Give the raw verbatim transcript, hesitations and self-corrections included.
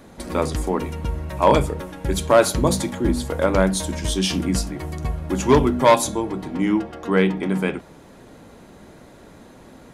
two thousand forty. However, its price must decrease for airlines to transition easily, which will be possible with the new, great, innovative